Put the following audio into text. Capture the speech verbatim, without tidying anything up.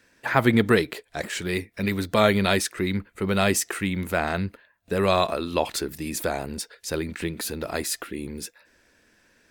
having a break, actually, and he was buying an ice cream from an ice cream van. There are a lot of these vans selling drinks and ice creams.